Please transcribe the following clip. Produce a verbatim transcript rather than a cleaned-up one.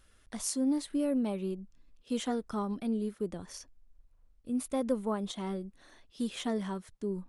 As soon as we are married, he shall come and live with us. Instead of one child, he shall have two.